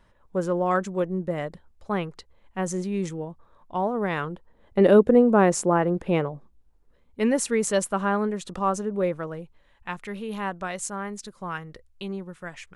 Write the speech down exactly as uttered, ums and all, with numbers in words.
was a large wooden bed, planked, as is usual, all around, and opening by a sliding panel. In this recess the Highlanders deposited Waverley, after he had by signs declined any refreshment.